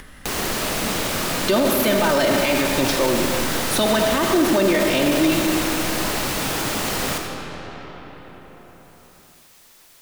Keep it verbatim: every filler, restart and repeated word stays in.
Don't sin by letting anger control you. So what happens when you're angry